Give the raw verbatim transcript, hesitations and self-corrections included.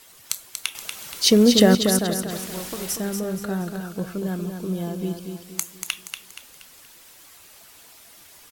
Kimu kya kusatu bw'okubisaamu nkaaga ofuna amakumi abiri.